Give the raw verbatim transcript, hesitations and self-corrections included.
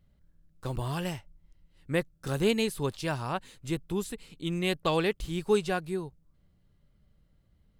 कमाल ऐ ! में कदें नेईं सोचेआ हा जे तुस इन्ने तौले ठीक होई जाह्‌गेओ।